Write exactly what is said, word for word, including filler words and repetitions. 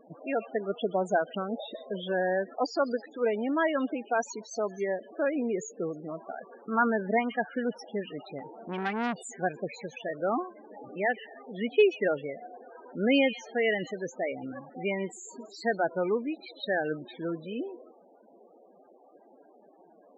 I od tego trzeba zacząć, że osoby, które nie mają tej pasji w sobie, to im jest trudno, tak. Mamy w rękach ludzkie życie. Nie ma nic wartościowszego jak życie i zdrowie. My je w swoje ręce dostajemy, więc trzeba to lubić, trzeba lubić ludzi.